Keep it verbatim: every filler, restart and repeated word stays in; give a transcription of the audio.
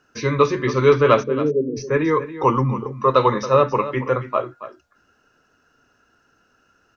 en dos episodios de la serie de misterio Columbo, protagonizada por Peter Falk.